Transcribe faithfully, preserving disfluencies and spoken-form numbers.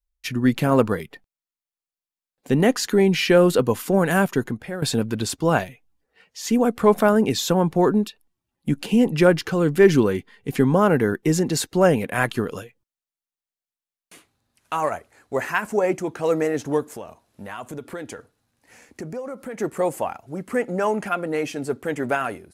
should recalibrate. The next screen shows a before and after comparison of the display. See why profiling is so important? You can't judge color visually if your monitor isn't displaying it accurately. Alright, we're halfway to a color-managed workflow. Now for the printer. To build a printer profile, we print known combinations of printer values.